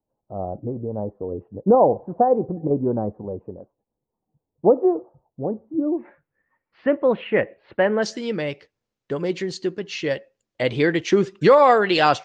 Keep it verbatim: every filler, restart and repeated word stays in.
Uh, maybe an isolationist. No, society made you an isolationist. Would you? Would you? Simple shit. Spend less than you make. Don't major in stupid shit. Adhere to truth. You're already ostracized.